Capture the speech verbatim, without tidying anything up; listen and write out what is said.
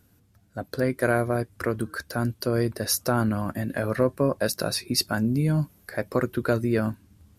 La plej gravaj produktantoj de stano en Eŭropo estas Hispanio kaj Portugalio.